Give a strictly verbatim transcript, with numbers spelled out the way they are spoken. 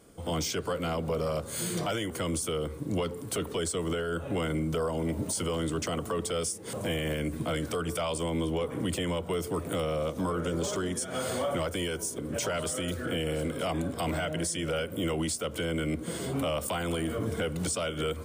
on ship right now, but uh, I think it comes to what took place over there when their own civilians were trying to protest, and I think thirty thousand of them is what we came up with, were uh, murdered in the streets. You know, I think it's a travesty, and I'm I'm happy to see that, you know, we stepped in and uh, finally have decided to